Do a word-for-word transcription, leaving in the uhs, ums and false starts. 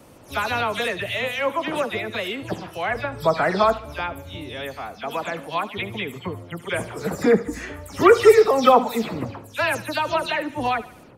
Tá, não, não, beleza. Eu, eu confio em você. Entra aí, fecha a porta. Boa tarde, Hot. Dá, eu ia falar, dá boa tarde pro Hot e vem comigo. Por essa. Por que eles vão dar uma... Enfim. É, você dá boa tarde pro Hot.